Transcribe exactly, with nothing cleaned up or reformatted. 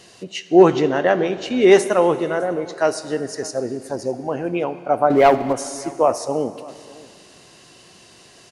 ordinariamente e extraordinariamente, caso seja necessário a gente fazer alguma reunião para avaliar alguma situação